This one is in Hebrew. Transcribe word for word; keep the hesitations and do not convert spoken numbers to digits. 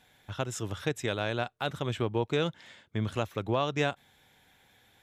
אחת עשרה וחצי הלילה עד חמש בבוקר ממחלף לגוארדיה